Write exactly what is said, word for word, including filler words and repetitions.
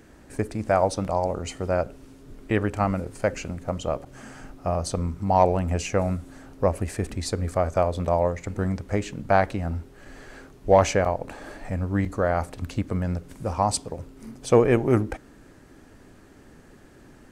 fifty thousand dollars for that every time an infection comes up. Uh, some modeling has shown roughly fifty, seventy-five thousand dollars to bring the patient back in, wash out, and regraft and keep them in the, the hospital. So it would